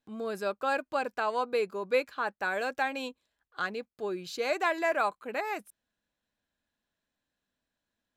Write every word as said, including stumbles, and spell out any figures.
म्हजो कर परतावो बेगोबेग हाताळ्ळो ताणीं आनी पयशेय धाडले रोखडेच.